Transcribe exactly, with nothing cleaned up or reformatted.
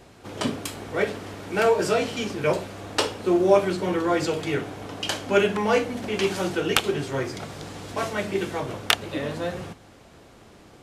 Right? Now, as I heat it up, the water is going to rise up here. But it mightn't be because the liquid is rising. What might be the problem? The air is rising.